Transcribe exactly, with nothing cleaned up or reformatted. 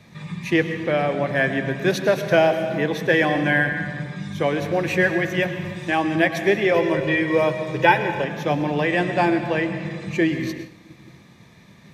chip, uh, what have you, but this stuff's tough. It'll stay on there. So I just want to share it with you. Now in the next video, I'm going to do uh, the diamond plate. So I'm going to lay down the diamond plate, show you